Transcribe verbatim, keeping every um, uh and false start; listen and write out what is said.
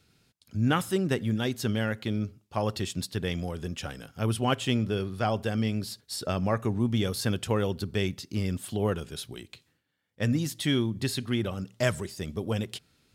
nothing that unites American politicians today more than China. I was watching the Val Demings, uh, Marco Rubio senatorial debate in Florida this week, and these two disagreed on everything. But when it